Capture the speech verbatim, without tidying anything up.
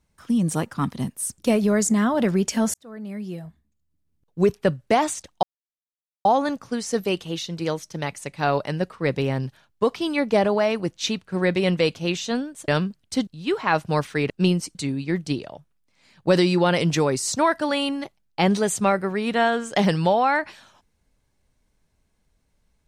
Cleans like confidence. Get yours now at a retail store near you. With the best all-inclusive vacation deals to Mexico and the Caribbean, booking your getaway with Cheap Caribbean Vacations to you have more freedom means do your deal. Whether you want to enjoy snorkeling, endless margaritas, and more,